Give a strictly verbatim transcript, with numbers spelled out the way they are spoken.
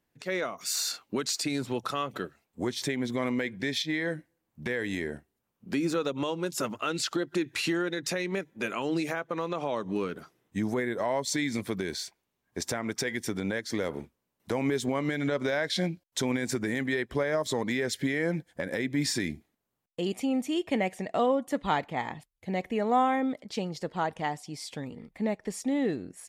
Chaos. Which teams will conquer? Which team is going to make this year their year? These are the moments of unscripted, pure entertainment that only happen on the hardwood. You've waited all season for this. It's time to take it to the next level. Don't miss one minute of the action. Tune into the N B A playoffs on E S P N and A B C. A T and T connects an ode to podcast. Connect the alarm, change the podcast you stream. Connect the snooze,